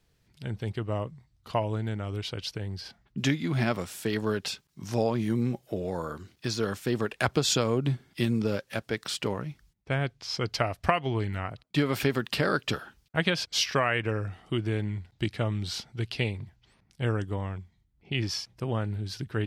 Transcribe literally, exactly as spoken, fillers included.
and think about calling and other such things. Do you have a favorite volume, or is there a favorite episode in the epic story? That's a tough. Probably not. Do you have a favorite character? I guess Strider, who then becomes the king, Aragorn. He's the one who's the great